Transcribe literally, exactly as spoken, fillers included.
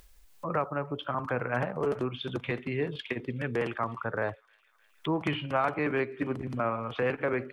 और अपना कुछ काम कर रहा है, और दूर से जो खेती है उस खेती में बैल काम कर रहा है। तो किसी आके व्यक्ति शहर का व्यक्ति